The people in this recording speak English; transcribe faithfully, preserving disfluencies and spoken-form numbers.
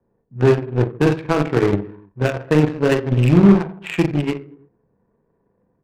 this, this country that thinks that you should be